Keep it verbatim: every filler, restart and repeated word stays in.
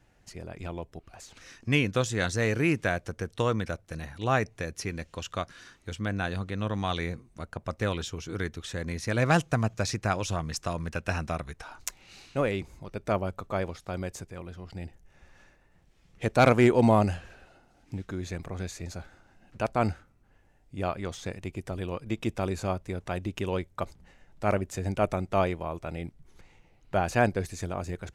siellä ihan loppupäässä. Niin, tosiaan se ei riitä, että te toimitatte ne laitteet sinne, koska jos mennään johonkin normaaliin vaikkapa teollisuusyritykseen, niin siellä ei välttämättä sitä osaamista ole, mitä tähän tarvitaan. No ei, otetaan vaikka kaivos- tai metsäteollisuus, niin he tarvitsevat omaan nykyiseen prosessinsa datan, ja jos se digitali- digitalisaatio tai digiloikka tarvitsee sen datan taivaalta, niin pääsääntöisesti siellä asiakas